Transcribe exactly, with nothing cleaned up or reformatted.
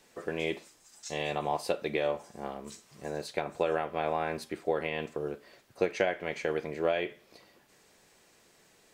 I need, and I'm all set to go. Um, and just kind of play around with my lines beforehand for the click track to make sure everything's right.